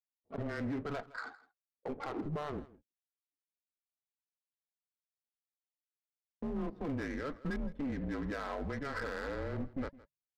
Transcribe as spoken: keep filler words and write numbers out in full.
ทำงานเยอะไปละต้องพักบ้างส่วนใหญ่ก็เล่นเกมยาวๆไม่ก็หา